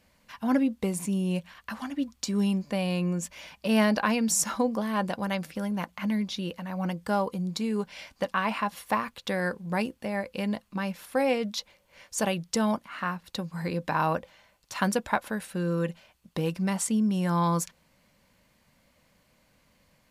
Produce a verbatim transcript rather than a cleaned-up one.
I want to be busy. I want to be doing things. And I am so glad that when I'm feeling that energy and I want to go and do, that I have Factor right there in my fridge so that I don't have to worry about tons of prep for food, big messy meals.